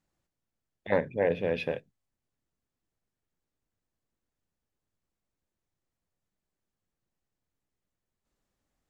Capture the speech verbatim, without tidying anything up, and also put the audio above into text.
อ่าใช่ใช่ใช่